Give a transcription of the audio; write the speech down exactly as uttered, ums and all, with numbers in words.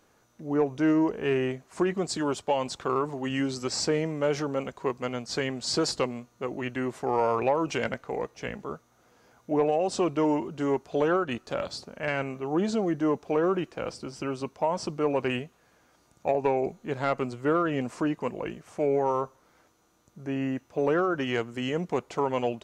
we'll do a frequency response curve. We use the same measurement equipment and same system that we do for our large anechoic chamber. We'll also do, do a polarity test, and the reason we do a polarity test is there's a possibility, although it happens very infrequently, for the polarity of the input terminal